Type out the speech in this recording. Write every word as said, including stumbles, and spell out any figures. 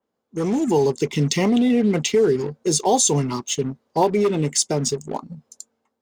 Removal of the contaminated material is also an option, albeit an expensive one.